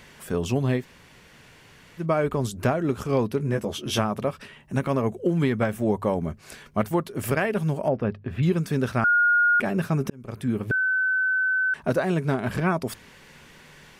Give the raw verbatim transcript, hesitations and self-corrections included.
veel zon heeft. De buienkans duidelijk groter, net als zaterdag. En dan kan er ook onweer bij voorkomen. Maar het wordt vrijdag nog altijd vierentwintig graden. Eindig gaan de temperaturen uiteindelijk naar een graad of